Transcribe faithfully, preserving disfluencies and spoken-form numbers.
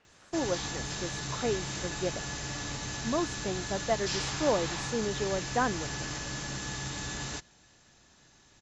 Foolishness gives craze for giving. Most things are better destroyed as soon as you are done with them.